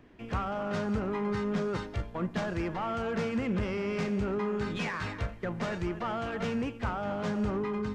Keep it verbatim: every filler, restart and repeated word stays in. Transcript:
కాను ఒంటరి వాడిని నేను ఎవరి వాడిని కాను.